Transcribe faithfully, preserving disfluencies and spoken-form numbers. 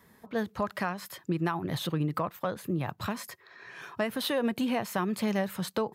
Dagbladet podcast. Mit navn er Sørine Gotfredsen, jeg er præst, og jeg forsøger med de her samtaler at forstå,